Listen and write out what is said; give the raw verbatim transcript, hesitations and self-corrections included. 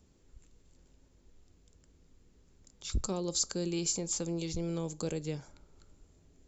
чкаловская лестница в нижнем новгороде